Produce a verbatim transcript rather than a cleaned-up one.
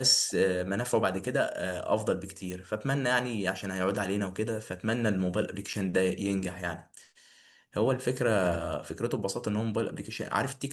بس آه، منافعه بعد كده آه، افضل بكتير. فاتمنى يعني عشان هيعود علينا وكده، فاتمنى الموبايل ابلكيشن ده ينجح يعني. هو الفكره، فكرته ببساطه ان هو موبايل ابلكيشن، عارف تيك